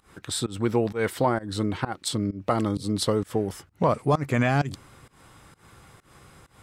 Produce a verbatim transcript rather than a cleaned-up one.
circuses with all their flags and hats and banners and so forth. Well, one can argue